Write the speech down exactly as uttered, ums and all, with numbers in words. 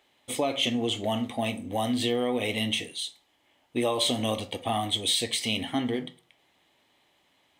deflection was one point one zero eight inches. We also know that the pounds was sixteen hundred.